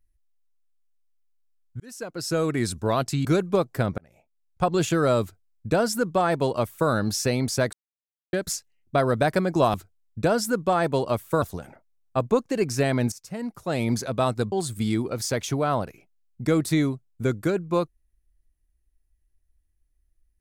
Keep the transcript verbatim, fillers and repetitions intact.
This episode is brought to you by Good Book Company, publisher of Does the Bible Affirm Same-Sex Relationships? By Rebecca McLaughlin. Does the Bible Affirm? A book that examines ten claims about the Bible's view of sexuality. Go to the Good Book